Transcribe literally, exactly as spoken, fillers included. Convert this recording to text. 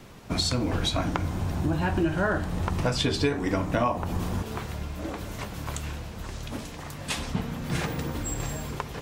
A similar assignment. What happened to her? That's just it. We don't know.